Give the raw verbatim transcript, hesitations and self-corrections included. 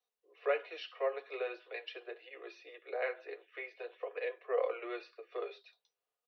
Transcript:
Frankish chroniclers mention that he received lands in Friesland from Emperor Louis the First.